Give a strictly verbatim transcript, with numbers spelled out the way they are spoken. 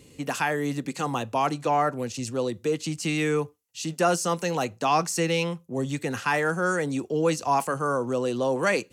to hire you to become my bodyguard when she's really bitchy to you. She does something like dog sitting where you can hire her and you always offer her a really low rate.